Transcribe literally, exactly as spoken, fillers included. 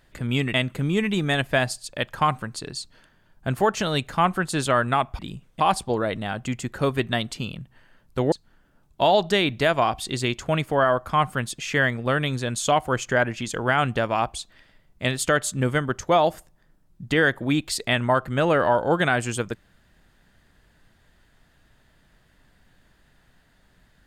community, and community manifests at conferences. Unfortunately, conferences are not possible right now due to covid nineteen. The All Day DevOps is a twenty-four hour conference sharing learnings and software strategies around DevOps, and it starts November twelfth. Derek Weeks and Mark Miller are organizers of the